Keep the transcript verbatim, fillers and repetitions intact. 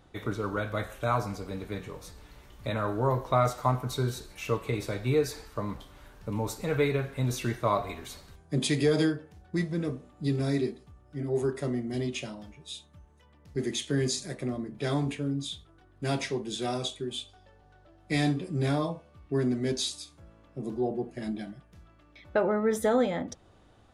Papers are read by thousands of individuals, and our world-class conferences showcase ideas from the most innovative industry thought leaders. And together, we've been united in overcoming many challenges. We've experienced economic downturns, natural disasters, and now we're in the midst of a global pandemic. But we're resilient.